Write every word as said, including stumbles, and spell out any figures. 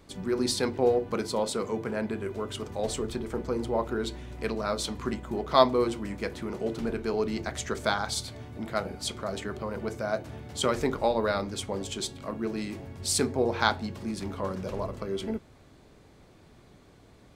It's really simple, but it's also open-ended. It works with all sorts of different Planeswalkers. It allows some pretty cool combos where you get to an ultimate ability extra fast and kind of surprise your opponent with that. So I think all around, this one's just a really simple, happy, pleasing card that a lot of players are going to